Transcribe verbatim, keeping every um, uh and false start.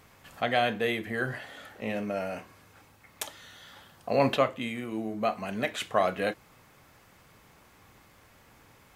Hi guys, Dave here, and uh, I want to talk to you about my next project.